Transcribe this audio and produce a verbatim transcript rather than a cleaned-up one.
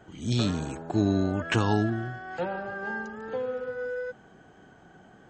忆孤舟。